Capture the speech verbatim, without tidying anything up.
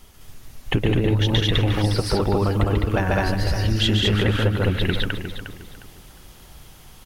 Today, most telephones support multiple plans used in different countries.